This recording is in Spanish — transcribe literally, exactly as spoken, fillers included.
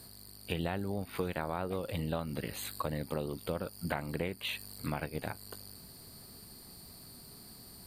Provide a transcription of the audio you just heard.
El álbum fue grabado en Londres con el productor Dangretch Margerath.